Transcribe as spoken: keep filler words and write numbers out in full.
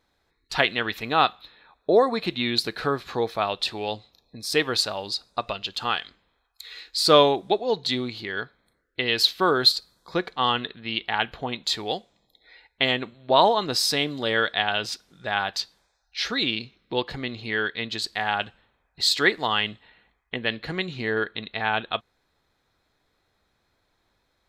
tighten everything up, or we could use the Curve Profile tool and save ourselves a bunch of time. So what we'll do here is first click on the Add Point tool, and while on the same layer as that tree, we'll come in here and just add a straight line, and then come in here and add a